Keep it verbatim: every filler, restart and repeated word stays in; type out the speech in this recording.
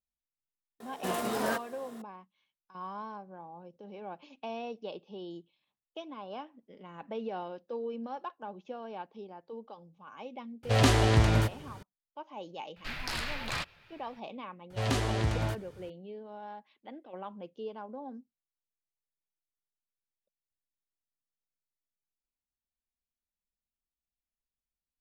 Nó êm vô, đúng hông bà? À, rồi, tôi hiểu rồi. Ê, vậy thì cái này á là bây giờ tui mới bắt đầu chơi à, thì là tui cần phải đăng ký thẻ hông? Có thầy dạy hẳn hoi, đúng hông bà? Chứ đâu thể nào mà nhào vô là chơi được liền như, ơ, đánh cầu lông này kia đâu, đúng hông?